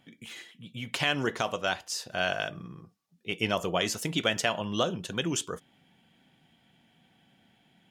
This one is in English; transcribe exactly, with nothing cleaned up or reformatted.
you can recover that um, in other ways. I think he went out on loan to Middlesbrough.